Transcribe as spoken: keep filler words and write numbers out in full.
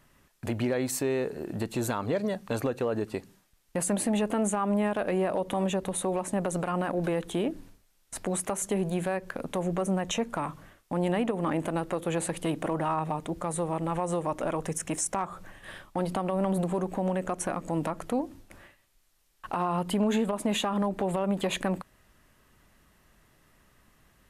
Vybírají si děti záměrně, nezletilé děti? Já si myslím, že ten záměr je o tom, že to jsou vlastně bezbranné oběti. Spousta z těch dívek to vůbec nečeká. Oni nejdou na internet, protože se chtějí prodávat, ukazovat, navazovat erotický vztah. Oni tam jdou jenom z důvodu komunikace a kontaktu. A ti muži vlastně šáhnou po velmi těžkém.